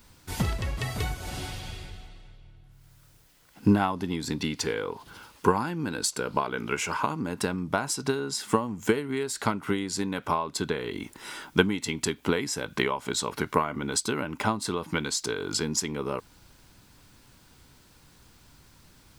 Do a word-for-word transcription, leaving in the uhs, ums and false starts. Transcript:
Now the news in detail. Prime Minister Balendra Shah met ambassadors from various countries in Nepal today. The meeting took place at the office of the Prime Minister and Council of Ministers in Singadar.